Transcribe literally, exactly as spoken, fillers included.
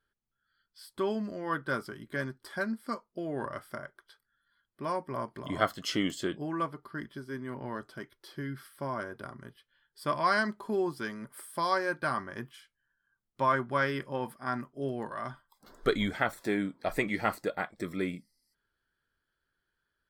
Storm Aura Desert. You gain a ten foot aura effect. Blah, blah, blah. You have to choose to... All other creatures in your aura take two fire damage. So I am causing fire damage by way of an aura. But you have to... I think you have to actively